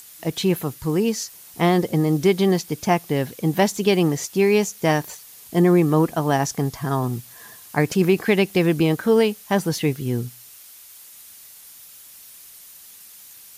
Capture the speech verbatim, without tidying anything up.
a chief of police, and an indigenous detective investigating mysterious deaths in a remote Alaskan town. Our T V critic David Bianculli has this review.